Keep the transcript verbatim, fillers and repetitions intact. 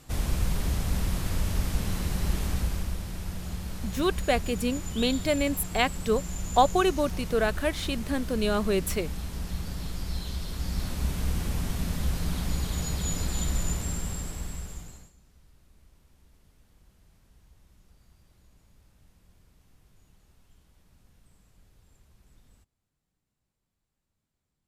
Jute packaging maintenance অ্যাক্টও অপরিবর্তিত রাখার সিদ্ধান্ত নেওয়া হয়েছে।